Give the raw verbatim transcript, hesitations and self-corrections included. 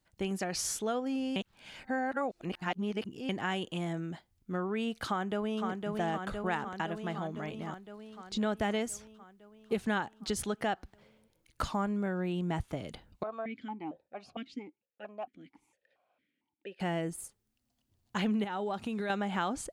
Things are slowly and I am Marie Kondoing Kondo the Kondo crap Kondo out of my home right now. Do you know what that is? If not, just look up KonMari method or Marie Kondo or just watch it on Netflix. Because I'm now walking around my house